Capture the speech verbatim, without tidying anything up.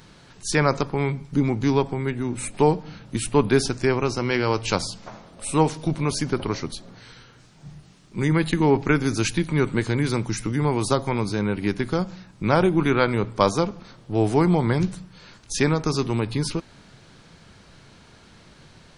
цената би му била помеѓу сто и сто десет евра за мегават час, со вкупно сите трошоци. Но имајќи го во предвид заштитниот механизам кој што го има во Законот за енергетика, на регулираниот пазар, во овој момент цената за домаќинство